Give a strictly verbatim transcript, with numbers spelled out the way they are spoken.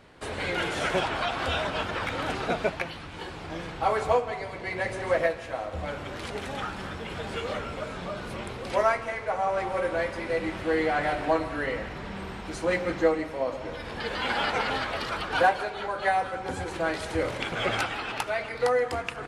I was hoping it would be next to a headshot, but when I came to Hollywood in nineteen eighty-three, I had one dream, to sleep with Jodie Foster. That didn't work out, but this is nice too. Thank you very much for